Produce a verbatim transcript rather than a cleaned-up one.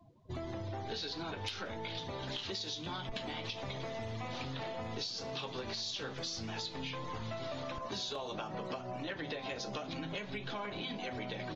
This is not a trick. This is not magic. This is a public service message. This is all about the button. Every deck has a button. Every card in every deck